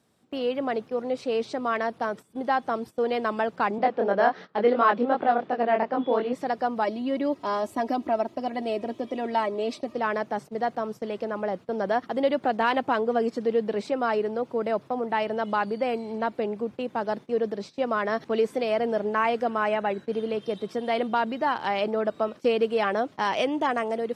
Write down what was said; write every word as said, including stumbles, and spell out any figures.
ഏഴ് മണിക്കൂറിന് ശേഷമാണ് തസ്മിത തംസൂനെ നമ്മൾ കണ്ടെത്തുന്നത്. അതിൽ മാധ്യമപ്രവർത്തകരടക്കം പോലീസ് അടക്കം വലിയൊരു സംഘം പ്രവർത്തകരുടെ നേതൃത്വത്തിലുള്ള അന്വേഷണത്തിലാണ് തസ്മിത തംസിലേക്ക് നമ്മൾ എത്തുന്നത്. അതിനൊരു പ്രധാന പങ്ക് വഹിച്ചതൊരു ദൃശ്യമായിരുന്നു. കൂടെ ഒപ്പമുണ്ടായിരുന്ന ബബിത എന്ന പെൺകുട്ടി പകർത്തിയ ഒരു ദൃശ്യമാണ് പോലീസിന് ഏറെ നിർണായകമായ വഴിത്തിരിവിലേക്ക് എത്തിച്ചത്. എന്തായാലും ബബിത എന്നോടൊപ്പം ചേരുകയാണ്. എന്താണ് അങ്ങനെ ഒരു